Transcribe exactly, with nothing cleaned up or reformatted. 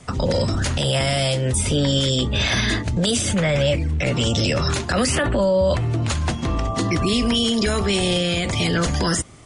Ako. Ayan, si Miss Nanette Arilio. Kamusta po? Good evening, Jobet. Hello po.